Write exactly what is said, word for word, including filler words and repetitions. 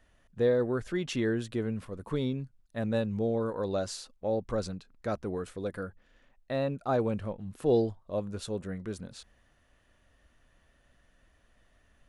There were three cheers given for the Queen, and then more or less all present got the worse for liquor, and I went home full of the soldiering business.